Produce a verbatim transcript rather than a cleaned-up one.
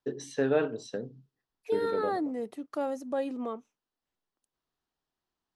Se- sever misin Türk adam? Yani Türk kahvesi bayılmam.